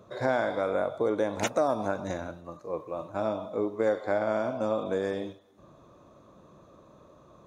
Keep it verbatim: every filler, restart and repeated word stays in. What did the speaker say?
kha cả là bơi đèn hát ton hả nhỉ nó thuộc lần hơn ưu bè khá nó lên